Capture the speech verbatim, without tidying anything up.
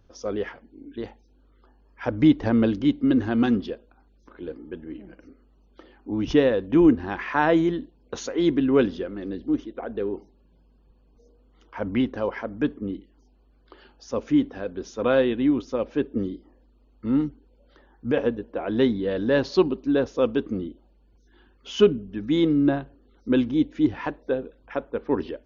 صالحة مليح. حبيتها ما لقيت منها منجا، كلام بدوي، وجاء دونها حايل صعيب الولجة ما ينجموش يتعدوه. حبيتها وحبتني، صفيتها بسرايري وصافتني، بعدت عليا لا صبت لا صابتني، سد بينا ما لقيت فيه حتى حتى فرجة.